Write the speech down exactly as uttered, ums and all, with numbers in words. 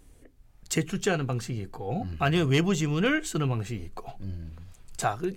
재출제하는 방식이 있고 음. 아니면 외부 지문을 쓰는 방식이 있고 음. 자,